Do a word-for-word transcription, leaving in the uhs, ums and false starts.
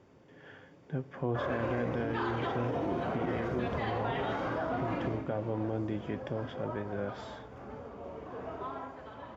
The post added that users would be able to log into government digital services.